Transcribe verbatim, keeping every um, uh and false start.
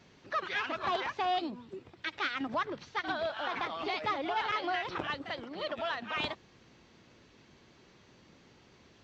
Không ai có tay sen. À cả nó quát được xăng. Ta đặt chơi trời lưa ra người. Thằng lần từ lưới đừng có lời bay đó.